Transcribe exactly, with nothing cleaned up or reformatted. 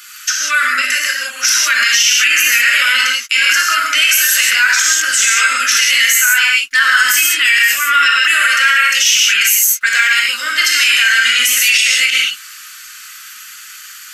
Shkuar mbetet e përkushtuar në Shqipërisë dhe rajonet, e në këtë kontekst është e gatshme të zgjerojë mbështetjen e saj në avancimin e reformave prioritare të Shqipërisë. Kryetari i Kuvendit Meta dhe Ministri i Shtetit